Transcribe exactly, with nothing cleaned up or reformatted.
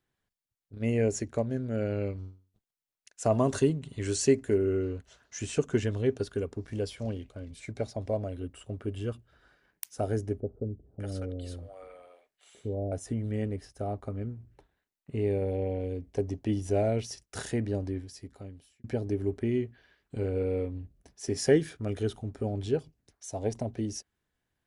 Mais euh, c'est quand même, euh, ça m'intrigue et je sais que je suis sûr que j'aimerais parce que la population est quand même super sympa malgré tout ce qu'on peut dire. Ça reste des personnes qui sont Personnes qui sont... euh, euh, tu vois, assez humaines, et cetera quand même. Et euh, t'as des paysages, c'est très bien, dé- c'est quand même super développé. Euh, c'est safe malgré ce qu'on peut en dire. Ça reste un pays safe.